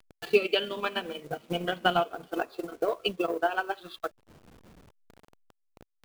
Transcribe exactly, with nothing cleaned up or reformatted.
i el nomenament dels membres de l'òrgan seleccionador inclourà la dels respectius.